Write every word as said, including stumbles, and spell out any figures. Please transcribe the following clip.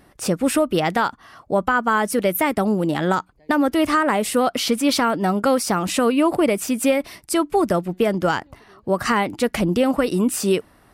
且不说别的，我爸爸就得再等五年了。那么对他来说，实际上能够享受优惠的期间就不得不变短。我看这肯定会引起